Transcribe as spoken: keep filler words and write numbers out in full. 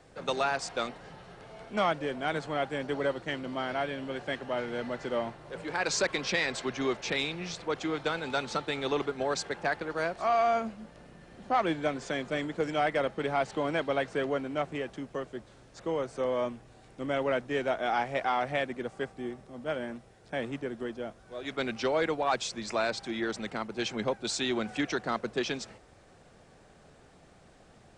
The last dunk? No, I didn't. I just went out there and did whatever came to mind. I didn't really think about it that much at all. If you had a second chance, would you have changed what you have done and done something a little bit more spectacular, perhaps? Uh, probably done the same thing because, you know, I got a pretty high score in that, but like I said, it wasn't enough. He had two perfect scores, so um, no matter what I did, I, I, ha I had to get a fifty or better, and hey, he did a great job. Well, you've been a joy to watch these last two years in the competition. We hope to see you in future competitions.